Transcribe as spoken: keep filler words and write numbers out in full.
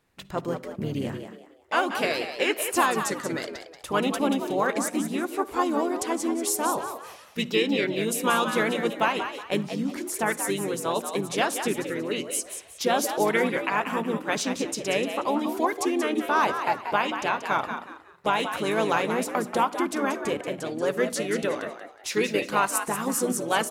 Public Media. Okay, it's time to commit. twenty twenty-four is the year for prioritizing yourself. Begin your new smile journey with Byte, and you can start seeing results in just two to three weeks. Just order your at-home impression kit today for only fourteen ninety-five at byte dot com. Byte clear aligners are doctor-directed and delivered to your door. Treatment costs thousands less